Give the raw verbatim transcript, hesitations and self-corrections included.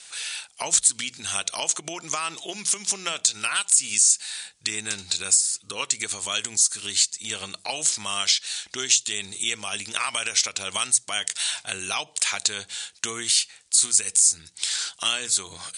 aufzubieten hat. Aufgeboten waren um fünfhundert Nazis, denen das dortige Verwaltungsgericht ihren Aufmarsch durch den ehemaligen Arbeiterstadtteil Wandsbek erlaubt hatte, durchzusetzen. Also,